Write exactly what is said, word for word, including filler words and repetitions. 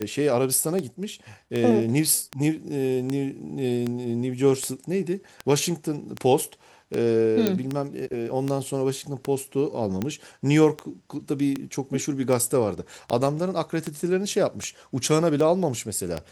şey Arabistan'a gitmiş. E, evet. New, New, New, New Jersey neydi? Washington Post. Ee, bilmem e, ondan sonra Washington Post'u almamış. New York'ta bir çok meşhur bir gazete vardı. Adamların akreditelerini şey yapmış. Uçağına bile almamış mesela.